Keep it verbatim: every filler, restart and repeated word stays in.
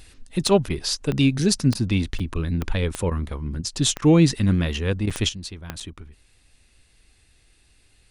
It's obvious that the existence of these people in the pay of foreign governments destroys in a measure the efficiency of our supervision.